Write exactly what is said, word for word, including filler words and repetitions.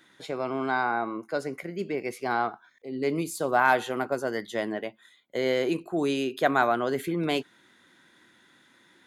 Facevano una cosa incredibile che si chiama Les Nuits Sauvages, una cosa del genere, eh, in cui chiamavano dei filmmaker